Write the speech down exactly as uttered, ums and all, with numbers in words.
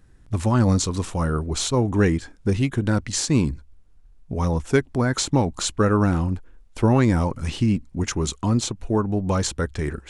The violence of the fire was so great that he could not be seen, while a thick black smoke spread around, throwing out a heat which was unsupportable by spectators.